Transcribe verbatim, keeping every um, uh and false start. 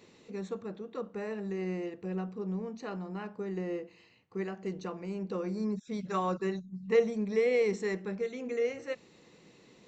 che soprattutto per, le- per la pronuncia non ha quelle- quell'atteggiamento infido del- dell'inglese, perché l'inglese